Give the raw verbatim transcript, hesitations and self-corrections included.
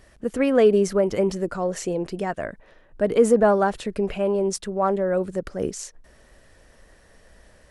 The three ladies went into the Colosseum together, but Isabel left her companions to wander over the place.